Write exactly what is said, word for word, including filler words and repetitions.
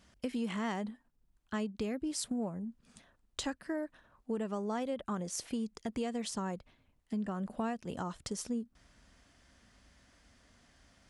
If you had, I dare be sworn, Tucker would have alighted on his feet at the other side and gone quietly off to sleep.